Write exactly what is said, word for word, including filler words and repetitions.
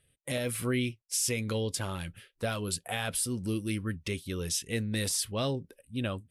every single time. That was absolutely ridiculous in this, well, you know,